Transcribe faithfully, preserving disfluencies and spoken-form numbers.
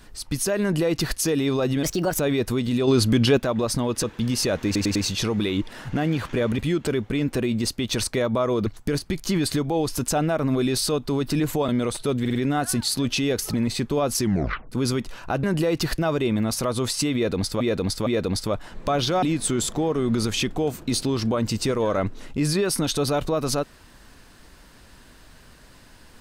Специально для этих целей Владимирский горсовет выделил из бюджета областного центра пятьдесят тысяч рублей. На них приобрели компьютеры, принтеры и диспетчерское оборудование. В перспективе с любого стационарного или сотового телефона номер сто двенадцать в случае экстренной ситуации может вызвать одна для этих одновременно сразу все ведомства, ведомства, ведомства, пожар, полицию, скорую, газовщиков и службу антитеррора. Известно, что зарплата за